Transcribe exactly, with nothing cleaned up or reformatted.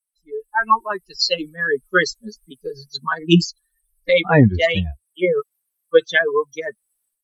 I don't like to say Merry Christmas because it's my least favorite day of the year, which I will get